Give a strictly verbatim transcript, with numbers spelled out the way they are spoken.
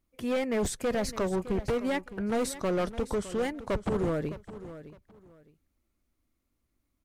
Kien euskerazko Wikipediak noizko lortuko zuen kopuru hori.